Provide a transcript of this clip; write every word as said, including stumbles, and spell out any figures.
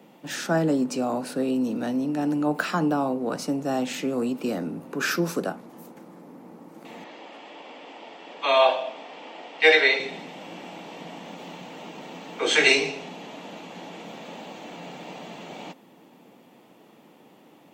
摔了一跤，所以你们应该能够看到我现在是有一点不舒服的。呃，叶立明，鲁世林。